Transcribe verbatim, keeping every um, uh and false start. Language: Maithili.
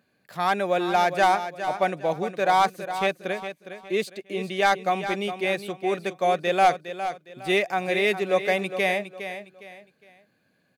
खानवल्लाजा अपन बहुत रास क्षेत्र ईस्ट इंडिया कंपनी के सुपुर्द कऽ देलक, जे अंग्रेज लोकनिकेँ